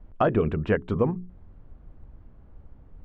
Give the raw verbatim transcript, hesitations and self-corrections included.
I don't object to them.